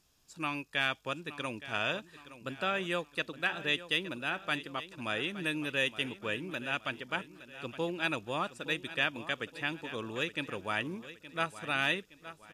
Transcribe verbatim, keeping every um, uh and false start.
สนองกาปนติกรงเถอบรรทายกจะตุกดะเรจิงบรรดาปัญจบัพไหมหนึ่งเรจิงบุกเวงบรรดาปัญจบัพกำปงอนุวัตสได้ปิกาบังคับไปช่างพวกเราลุ้ยกันประวันดักสาย